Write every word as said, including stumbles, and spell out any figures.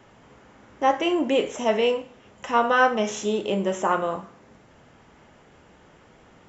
nothing beats having Kamameshi in the summer